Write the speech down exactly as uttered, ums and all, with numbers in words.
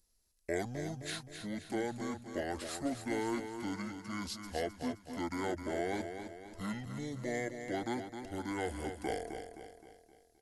અનુજ પોતાને પાર્શ્વગાયક તરીકે સ્થાપિત કર્યા બાદ ફિલ્મોમાં પરત ફર્યા હતા.